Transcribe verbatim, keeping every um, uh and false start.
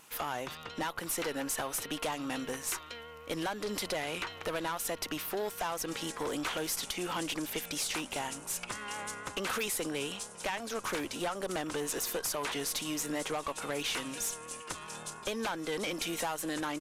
five now consider themselves to be gang members. In London today, there are now said to be four thousand people in close to two hundred fifty street gangs. Increasingly, gangs recruit younger members as foot soldiers to use in their drug operations. In London in two thousand nineteen,